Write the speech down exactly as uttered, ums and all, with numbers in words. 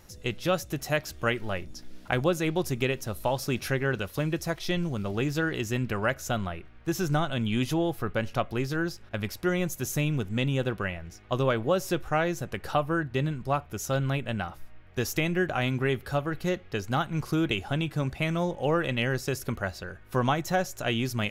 It just detects bright light. I was able to get it to falsely trigger the flame detection when the laser is in direct sunlight. This is not unusual for benchtop lasers. I've experienced the same with many other brands, although I was surprised that the cover didn't block the sunlight enough. The standard iEngrave cover kit does not include a honeycomb panel or an air assist compressor. For my tests, I used my